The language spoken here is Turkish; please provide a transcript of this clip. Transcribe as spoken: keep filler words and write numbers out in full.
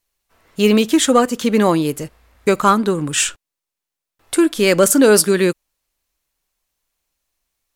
yirmi iki Şubat iki bin on yedi Gökhan Durmuş. Türkiye basın özgürlüğü